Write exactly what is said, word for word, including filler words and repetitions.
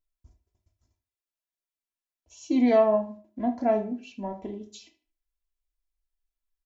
Сериал «На краю» смотреть.